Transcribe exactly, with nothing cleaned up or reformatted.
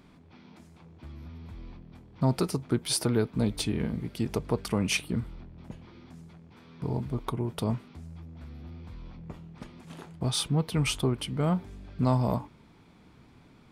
А вот этот бы пистолет найти, какие-то патрончики. Было бы круто. Посмотрим, что у тебя. Нога.